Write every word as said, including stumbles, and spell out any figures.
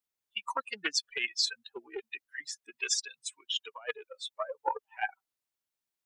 He quickened his pace until we had decreased the distance which divided us by about half.